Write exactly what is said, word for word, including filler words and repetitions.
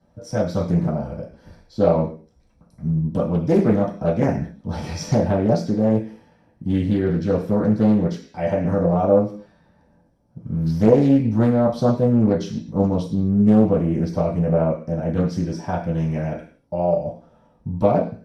let's have something come out of it. So, but what they bring up, again, like I said, how yesterday you hear the Joe Thornton thing, which I hadn't heard a lot of. They bring up something which almost nobody is talking about, and I don't see this happening at all. But